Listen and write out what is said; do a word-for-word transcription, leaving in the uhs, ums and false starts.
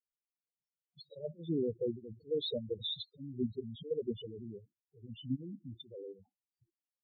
Strategy del director del centre d'assistents d'informació de la conselleria, que consumim i ciutadania.